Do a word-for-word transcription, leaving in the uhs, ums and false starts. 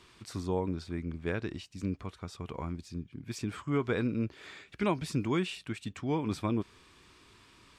zu sorgen. Deswegen werde ich diesen Podcast heute auch ein bisschen, ein bisschen früher beenden. Ich bin auch ein bisschen durch, durch die Tour und es waren nur